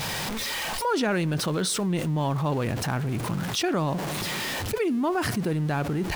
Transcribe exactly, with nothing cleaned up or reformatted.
ماجرای متاورس رو معمارها باید طراحی کنن. چرا؟ ببینید ما وقتی داریم درباره